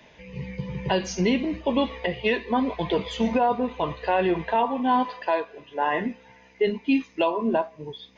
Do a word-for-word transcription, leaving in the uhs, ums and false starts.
Als Nebenprodukt erhielt man unter Zugabe von Kaliumcarbonat, Kalk und Leim den tiefblauen Lackmus.